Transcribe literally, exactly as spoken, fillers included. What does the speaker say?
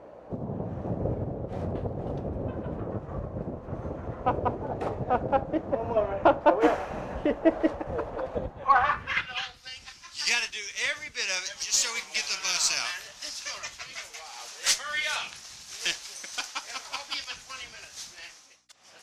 You got to do every bit of it just so we can get the bus out. Hurry up. I'll be about twenty minutes, man.